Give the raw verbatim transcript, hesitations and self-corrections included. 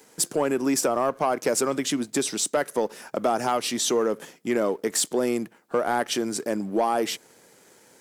this point, at least on our podcast, I don't think she was disrespectful about how she sort of, you know, explained her actions and why she